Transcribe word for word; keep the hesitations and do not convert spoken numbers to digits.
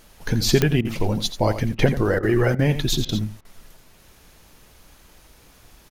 considered influenced by contemporary Romanticism.